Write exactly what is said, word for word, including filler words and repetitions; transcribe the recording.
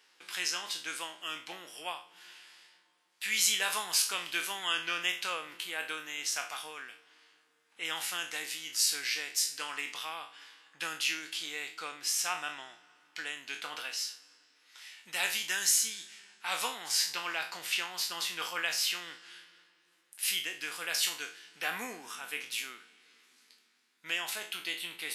se présente devant un bon roi, puis il avance comme devant un honnête homme qui a donné sa parole. Et enfin David se jette dans les bras d'un Dieu qui est comme sa maman, pleine de tendresse. David ainsi avance dans la confiance, dans une relation fidèle, de relation de, d'amour avec Dieu. Mais en fait, tout est une question